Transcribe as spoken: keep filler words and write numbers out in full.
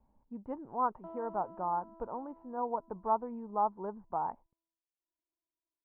You didn't want to hear about God, but only to know what the brother you love lives by.